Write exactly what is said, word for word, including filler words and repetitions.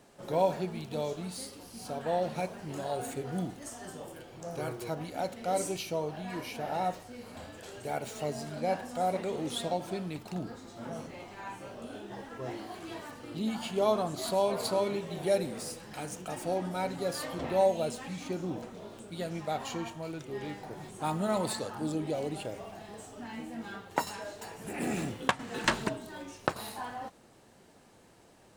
گاه بیداریست صباحت نافه بود، در طبیعت غرق شادی و شعف، در فضیلت غرق اوصاف نکو. لیک یاران سال سال دیگریست، از قفا مرگ است و داغ از پیش رو. میگم این بخشش مال دوره کن. ممنونم استاد، بزرگواری کرد.